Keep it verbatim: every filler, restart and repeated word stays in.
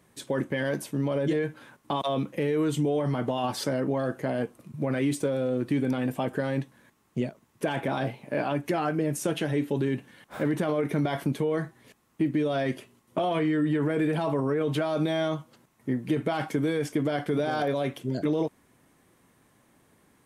supportive parents from what I yeah. do. Um, it was more my boss at work at, when I used to do the nine to five grind. Yeah. That guy. Uh, God, man, such a hateful dude. Every time I would come back from tour, he'd be like, oh, you're you're ready to have a real job now? You get back to this, get back to that. Yeah. Like, yeah. your little